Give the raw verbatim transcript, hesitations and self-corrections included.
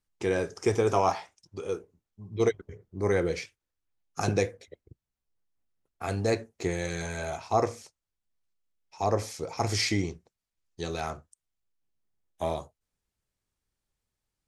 كده كده تلاتة واحد. دور دور يا باشا. عندك عندك آه، حرف حرف حرف الشين. يلا يا عم. اه.